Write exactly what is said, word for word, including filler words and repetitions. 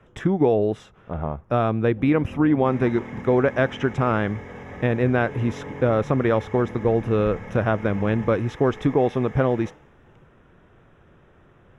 two goals. Uh-huh. Um, they beat them three one to go to extra time. And in that, he uh, somebody else scores the goal to, to have them win. But he scores two goals from the penalties.